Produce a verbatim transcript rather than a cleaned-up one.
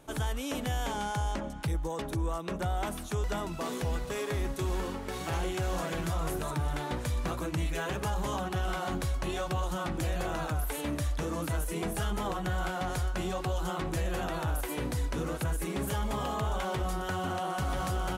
زنینم که با تو هم دست شدم به خاطر تو. ایار نازدانم نکن دیگر بهانه، بیا با هم برقصیم دو روز از این زمانه، بیا با هم برقصیم دو روز از این زمانه.